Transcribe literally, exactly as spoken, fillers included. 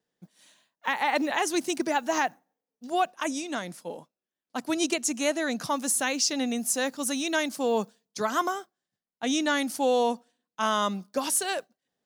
And as we think about that, what are you known for? Like when you get together in conversation and in circles, are you known for drama? Are you known for um, gossip?